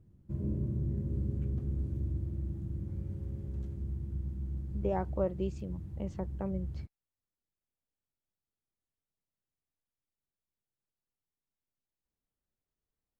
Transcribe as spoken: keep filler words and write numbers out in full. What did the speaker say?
De acuerdísimo, exactamente.